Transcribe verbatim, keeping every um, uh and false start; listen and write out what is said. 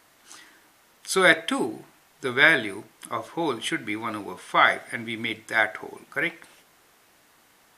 So at two, the value of whole should be one over five, and we made that whole, correct?